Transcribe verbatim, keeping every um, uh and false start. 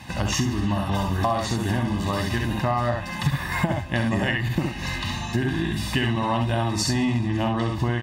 I'd shoot with Mark Wahlberg. All I said to him was like, get in the car and like give him a rundown of the scene, you know, real quick.